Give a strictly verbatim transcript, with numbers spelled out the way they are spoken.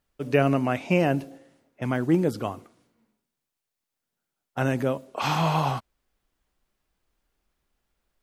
look down on my hand, and my ring is gone. And I go, oh.